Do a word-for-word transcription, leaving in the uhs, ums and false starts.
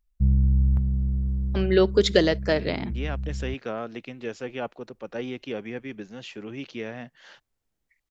हम लोग कुछ गलत कर रहे हैं। ये आपने सही कहा, लेकिन जैसा कि आपको तो पता ही है कि अभी अभी बिजनेस शुरू ही किया है।